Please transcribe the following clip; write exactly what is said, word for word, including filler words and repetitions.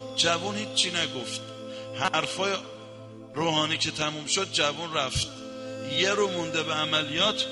جوون هیچی نگفت. حرفای روحانی که تموم شد جوون رفت. یه رو مونده به عملیات.